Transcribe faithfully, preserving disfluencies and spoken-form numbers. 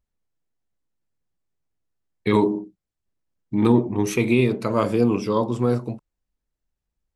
Eu não, não cheguei, eu tava vendo os jogos, mas